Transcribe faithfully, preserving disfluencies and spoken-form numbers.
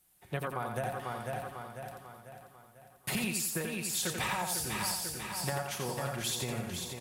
Never mind that. Never mind that. Never mind that. Peace that surpasses natural understanding.